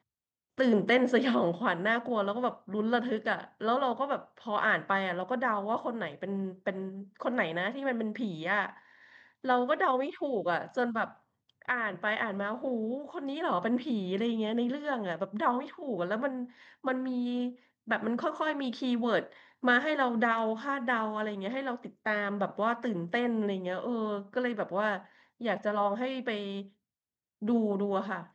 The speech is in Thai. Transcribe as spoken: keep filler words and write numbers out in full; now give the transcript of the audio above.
ตื่นเต้นสยองขวัญน่ากลัวแล้วก็แบบลุ้นระทึกอ่ะแล้วเราก็แบบพออ่านไปอ่ะเราก็เดาว่าคนไหนเป็นเป็นคนไหนนะที่มันเป็นผีอ่ะเราก็เดาไม่ถูกอ่ะจนแบบอ่านไปอ่านมาหูคนนี้เหรอเป็นผีอะไรเงี้ยในเรื่องอ่ะแบบเดาไม่ถูกอะแล้วมันมันมีแบบมันค่อยๆมีคีย์เวิร์ดมาให้เราเดาคาดเดาอะไรเงี้ยให้เราติดตามแบบว่าตื่นเต้นอะไรเงี้ยเออก็เลยแบบว่าอยากจะลองให้ไปดูดูอะค่ะ